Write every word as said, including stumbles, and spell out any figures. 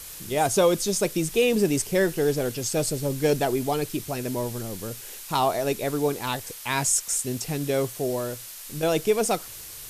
Yeah, so it's just like these games and these characters that are just so, so, so good that we want to keep playing them over and over. How, like, everyone acts, asks Nintendo for... They're like, give us a